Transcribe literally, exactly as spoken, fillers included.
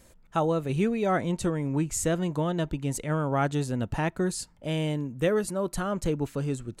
However, here we are entering week seven, going up against Aaron Rodgers and the Packers, and there is no timetable for his